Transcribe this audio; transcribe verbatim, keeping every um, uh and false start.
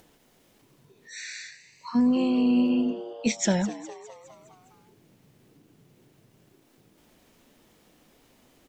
방에 있어요.